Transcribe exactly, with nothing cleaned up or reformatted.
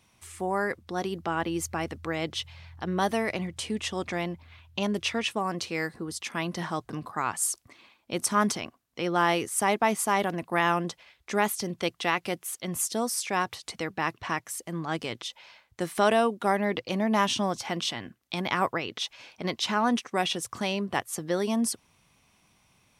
Four bloodied bodies by the bridge, a mother and her two children, and the church volunteer who was trying to help them cross. It's haunting. They lie side by side on the ground, dressed in thick jackets and still strapped to their backpacks and luggage. The photo garnered international attention and outrage, and it challenged Russia's claim that civilians